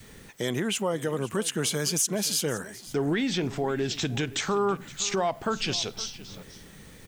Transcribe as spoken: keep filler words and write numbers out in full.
And here's why Governor Pritzker says it's necessary. The reason for it is to deter straw purchases.